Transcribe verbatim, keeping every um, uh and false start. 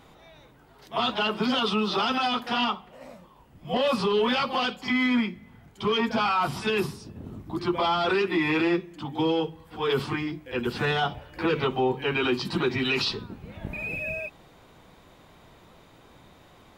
magadzira zvinhu zvanaka mozouya kwatiri toita assess kuti baaredi here to go for a free and fair, credible and legitimate election.